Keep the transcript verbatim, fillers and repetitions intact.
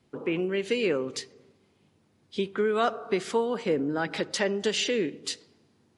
had been revealed. He grew up before him like a tender shoot,